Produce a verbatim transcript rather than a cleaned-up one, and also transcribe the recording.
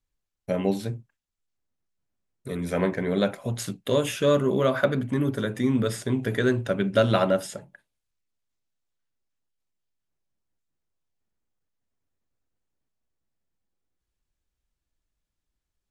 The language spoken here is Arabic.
فاهم قصدي؟ يعني زمان كان يقول لك حط ستاشر ولو حابب اتنين وتلاتين، بس انت كده انت بتدلع نفسك.